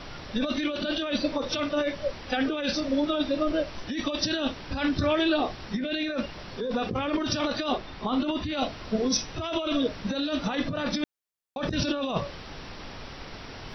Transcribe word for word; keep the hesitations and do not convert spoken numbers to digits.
ഇരുപത്തി ഇരുപത്തഞ്ച് വയസ്സ് കൊച്ചുണ്ടായിട്ട് രണ്ടു വയസ്സ് മൂന്ന് വയസ്സുകൊണ്ട് ഈ കൊച്ചിന് കൺട്രോളില്ല. ഇവനിങ്ങനെ പ്രാണം പിടിച്ച് നടക്കുക, മന്ദബുദ്ധിയ, ഇഷ്ടം പോലെ ഇതെല്ലാം ഹൈപ്പർ ആക്ടിവിറ്റി, ഓട്ടിസം രോഗം.